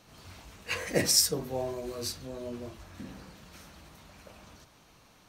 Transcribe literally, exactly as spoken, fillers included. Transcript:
Subhanallah, subhanallah.